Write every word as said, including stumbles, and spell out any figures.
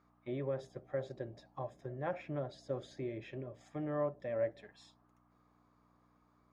He was the president of the National Association of Funeral Directors.